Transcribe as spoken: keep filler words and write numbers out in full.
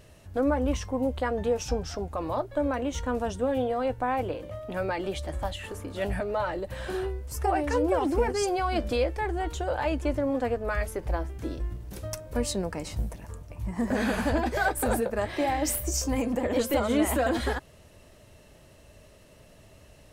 Normalisht kur nuk jam dirë shumë shumë komod, normalisht kam vazhduar një njohje paralele. Normalisht e thash kështu si gjë normal. Po e kam vazhduar dhe një njohje tjetër dhe që ai tjetër mund ta ketë marrë si tradhti. Por që nuk ka qenë tradhti. Sepse tradhtia është siç na intereson. Ishte gjysmë.